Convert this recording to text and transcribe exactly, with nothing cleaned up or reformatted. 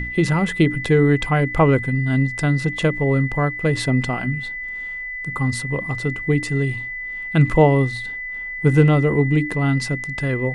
He's housekeeper to a retired publican and attends a chapel in Park Place sometimes, the constable uttered weightily, and paused, with another oblique glance at the table.